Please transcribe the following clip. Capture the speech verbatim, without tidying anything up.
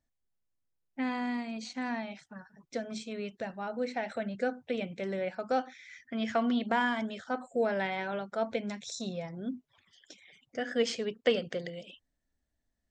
ใช่ใช่ค่ะจนชีวิตแบบว่าผู้ชายคนนี้ก็เปลี่ยนไปเลยเขาก็อันนี้เขามีบ้านมีครอบครัวแล้วแล้วก็เป็นนักเขียนก็คือชีวิตเปลี่ยนไปเลย